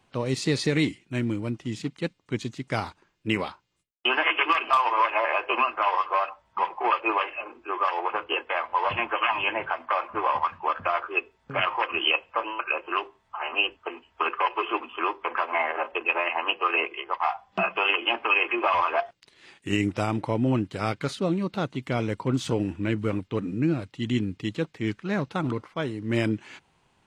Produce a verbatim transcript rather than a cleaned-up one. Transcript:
ต่อเอเชียซีรีส์ในมื้อวันที่สิบเจ็ดพฤศจิกายนนี้ว่าอยู่ในจำนวนเก่าว่าจำนวนเก่าก่อนก่อนกลัวคือว่าอยู่เก่าบ่ได้เปลี่ยนแปลงเพราะว่ายังกำลังอยู่ในขั้นตอนคือว่ามันกวดกาขึ้นแต่คนละเอียดต้องสรุปให้มีเป็นเปิดกองประชุมสรุปเป็นครั้งแรกแล้วเป็นจะได้ให้มีตัวเลขอีกครับตัวเลขยังตัวเลขคือเก่าแหละอิงตามข้อมูลจากกระทรวงโยธาธิการและขนส่งในเบื้องต้นเนื้อที่ดินที่จะถูกแล้วทางรถไฟแม่น